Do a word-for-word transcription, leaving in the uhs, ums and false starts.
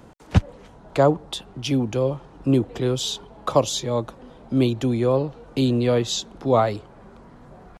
Gawt, jiwdo, niwclews, corsiog, meudwyol, einioes, bwâu.